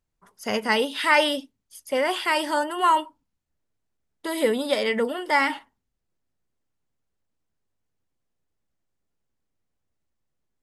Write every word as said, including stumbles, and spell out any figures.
sẽ thấy hay, sẽ thấy hay hơn đúng không? Tôi hiểu như vậy là đúng không ta?